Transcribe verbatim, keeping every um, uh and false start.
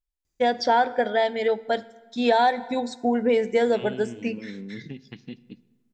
अत्याचार कर रहा है मेरे ऊपर कि यार क्यों स्कूल भेज दिया जबरदस्ती। हम्म।